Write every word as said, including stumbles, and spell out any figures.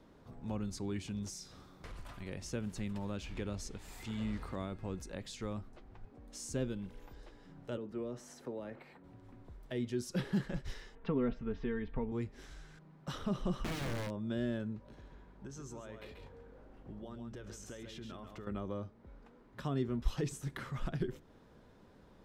modern solutions. Okay, seventeen more, that should get us a few cryopods extra. Seven, that'll do us for like ages. Till the rest of the series probably. Oh man, this is like one devastation after another. Can't even place the cryo.